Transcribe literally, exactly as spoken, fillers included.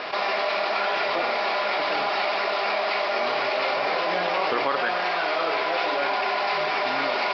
Pero fuerte.